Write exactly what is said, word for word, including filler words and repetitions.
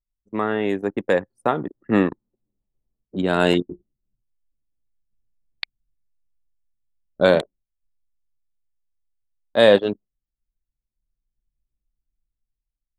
mais aqui perto, sabe. Hum. E aí É. É, a gente